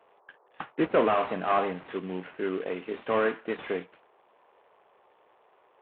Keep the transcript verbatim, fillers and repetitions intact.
This allows an audience to move through a historic district